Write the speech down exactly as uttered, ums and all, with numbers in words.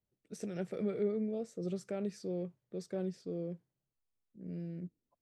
ist dann einfach immer irgendwas. Also das ist gar nicht so, das ist gar nicht so. Mh,